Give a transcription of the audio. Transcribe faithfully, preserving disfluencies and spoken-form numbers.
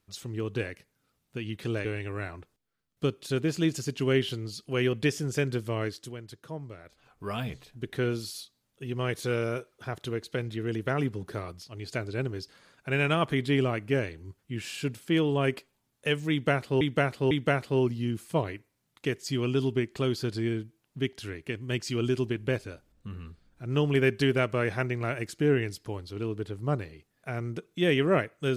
from your deck that you collect going around. But uh, this leads to situations where you're disincentivized to enter combat. Right. Because you might uh, have to expend your really valuable cards on your standard enemies. And in an R P G-like game, you should feel like every battle, every battle, every battle you fight gets you a little bit closer to victory. It makes you a little bit better. Mm-hmm. And normally they do that by handing out experience points or a little bit of money. And yeah, you're right. There's